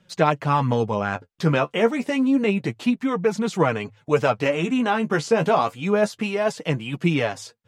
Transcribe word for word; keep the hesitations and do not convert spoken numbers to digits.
Stamps dot com mobile app to mail everything you need to keep your business running with up to eighty-nine percent off U S P S and U P S.